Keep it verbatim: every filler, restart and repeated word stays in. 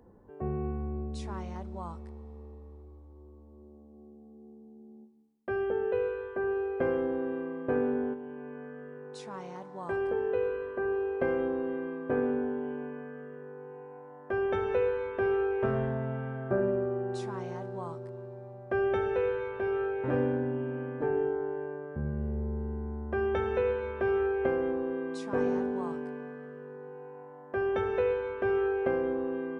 Triad walk. Triad walk. Triad walk. Triad walk.